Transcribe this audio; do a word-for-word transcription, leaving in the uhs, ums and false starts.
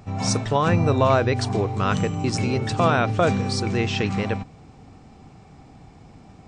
Supplying the live export market is the entire focus of their sheep enterprise.